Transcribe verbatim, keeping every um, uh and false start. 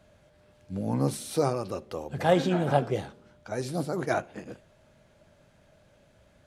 ものすごい腹立った。会心の作や。会心の作や。